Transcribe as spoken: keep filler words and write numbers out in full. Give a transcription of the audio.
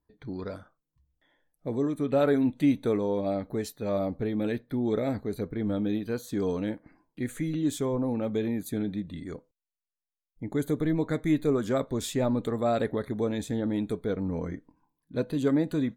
lettura. Ho voluto dare un titolo a questa prima lettura, a questa prima meditazione: i figli sono una benedizione di Dio. In questo primo capitolo già possiamo trovare qualche buon insegnamento per noi. L'atteggiamento di